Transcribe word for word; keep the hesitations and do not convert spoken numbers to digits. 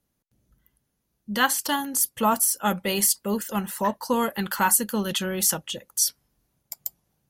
Dastan's plots are based both on folklore and classical literary subjects.